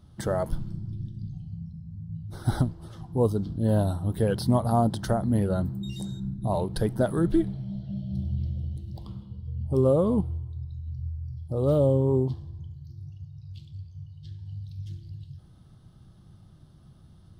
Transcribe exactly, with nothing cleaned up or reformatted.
trap. Wasn't, yeah, okay, it's not hard to trap me then. I'll take that rupee. Hello? Hello?